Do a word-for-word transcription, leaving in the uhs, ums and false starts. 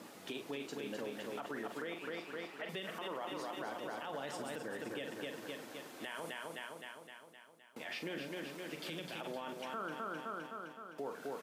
gateway to the middle, upper your freight, had been Hammurabi's fragile ally since the very beginning. Now, now, now, now, now, now, now, Ashnush, the king of Babylon, turned toward